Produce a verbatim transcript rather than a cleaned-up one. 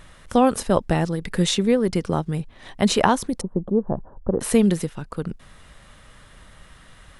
Florence felt badly because she really did love me, and she asked me to forgive her, but it seemed as if I couldn't.